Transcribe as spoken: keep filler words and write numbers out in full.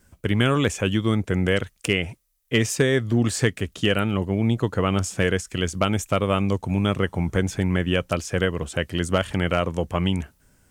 Primero les ayudo a entender que ese dulce que quieran, lo único que van a hacer es que les van a estar dando como una recompensa inmediata al cerebro, o sea, que les va a generar dopamina.